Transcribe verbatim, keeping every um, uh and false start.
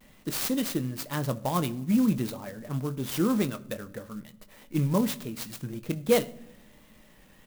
The citizens as a body really desired and were deserving of better government. In most cases, they could get it.